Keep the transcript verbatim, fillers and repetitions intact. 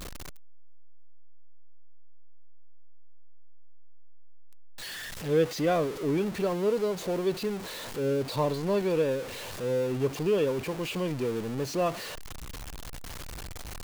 Evet ya, oyun planları da forvetin e, tarzına göre e, yapılıyor ya, o çok hoşuma gidiyor benim. Mesela